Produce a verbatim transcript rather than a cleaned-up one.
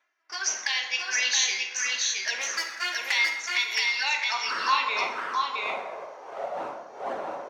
Coastal decorations, a rooftop fence, and a yard of honor. honor.